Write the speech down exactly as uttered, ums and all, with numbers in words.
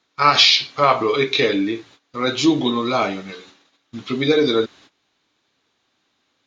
Ash, Pablo e Kelly raggiungono Lionel, il proprietario della